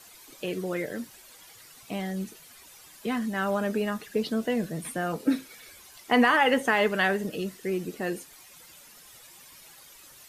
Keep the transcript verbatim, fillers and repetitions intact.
a lawyer. And yeah, now I want to be an occupational therapist. So, and that I decided when I was in eighth grade, because